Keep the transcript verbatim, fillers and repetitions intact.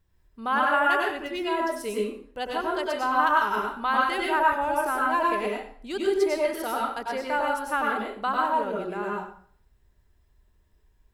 मारवाड़क पृथ्वीराज सिंह प्रथम कचवाहा आ मालदेव राठौर सांगाकेँ युद्ध क्षेत्रसँ अचेतावस्थामे बाहर लऽ गेलाह।